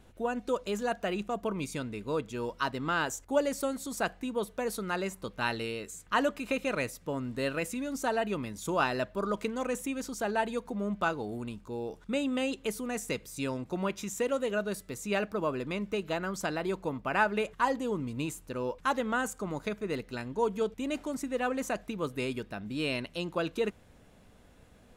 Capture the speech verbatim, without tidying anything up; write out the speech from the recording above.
¿Cuánto es la tarifa por misión de Gojo? Además, ¿cuáles son sus activos personales totales? A lo que Jeje responde, recibe un salario mensual, por lo que no recibe su salario como un pago único. Mei Mei es una excepción, como hechicero de grado especial probablemente gana un salario comparable al de un ministro. Además, como jefe del clan Gojo, tiene considerables activos de ello también. En cualquier